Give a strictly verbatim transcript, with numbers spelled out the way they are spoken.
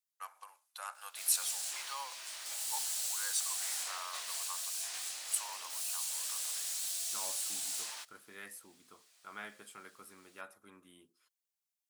una brutta notizia subito oppure scoprirla dopo tanto tempo, solo dopo diciamo tanto tempo? No, subito, preferirei subito. A me piacciono le cose immediate, quindi